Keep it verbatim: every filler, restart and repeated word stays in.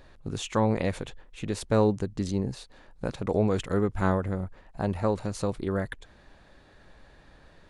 With a strong effort, she dispelled the dizziness that had almost overpowered her, and held herself erect.